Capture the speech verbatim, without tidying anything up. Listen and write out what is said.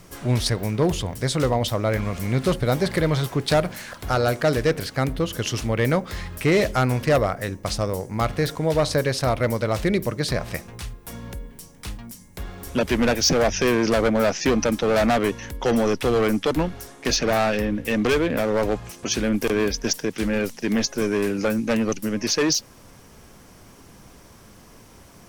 un segundo uso. De eso le vamos a hablar en unos minutos, pero antes queremos escuchar al alcalde de Tres Cantos, Jesús Moreno, que anunciaba el pasado martes cómo va a ser esa remodelación y por qué se hace. La primera que se va a hacer es la remodelación tanto de la nave como de todo el entorno, que será en, en breve, a lo largo pues, posiblemente de, de este primer trimestre del año dos mil veintiséis.